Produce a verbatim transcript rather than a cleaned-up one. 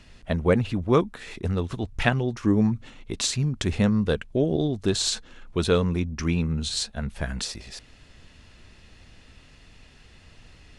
And when he woke in the little panelled room, it seemed to him that all this was only dreams and fancies.